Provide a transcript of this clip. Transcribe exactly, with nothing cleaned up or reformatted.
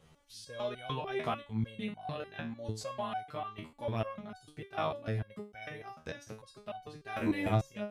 se oli ollut aika niinku minimaalinen, mutta samaan aikaan niinku kova rangaistus pitää olla ihan niinku periaatteessa, koska tää on tosi tärkeä asia